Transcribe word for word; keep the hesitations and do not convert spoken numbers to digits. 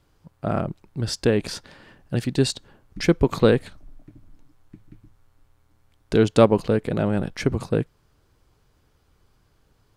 uh, mistakes. And if you just triple click, there's double click, and I'm going to triple click.